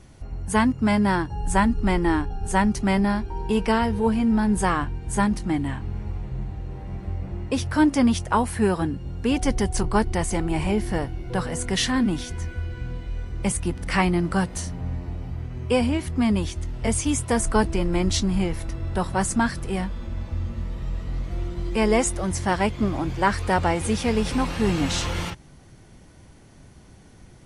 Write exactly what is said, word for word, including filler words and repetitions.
Sandmänner, Sandmänner, Sandmänner, egal wohin man sah, Sandmänner. Ich konnte nicht aufhören, betete zu Gott, dass er mir helfe, doch es geschah nicht. Es gibt keinen Gott. Er hilft mir nicht, es hieß, dass Gott den Menschen hilft, doch was macht er? Er lässt uns verrecken und lacht dabei sicherlich noch höhnisch.